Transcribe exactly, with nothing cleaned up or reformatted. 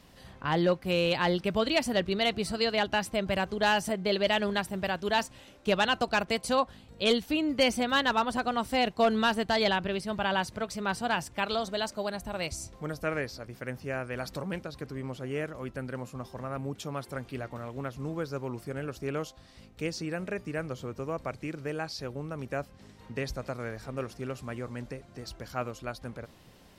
a lo que al que podría ser el primer episodio de altas temperaturas del verano, unas temperaturas que van a tocar techo el fin de semana. Vamos a conocer con más detalle la previsión para las próximas horas. Carlos Velasco, buenas tardes. Buenas tardes. A diferencia de las tormentas que tuvimos ayer, hoy tendremos una jornada mucho más tranquila, con algunas nubes de evolución en los cielos que se irán retirando, sobre todo a partir de la segunda mitad de esta tarde, dejando los cielos mayormente despejados. Las temperaturas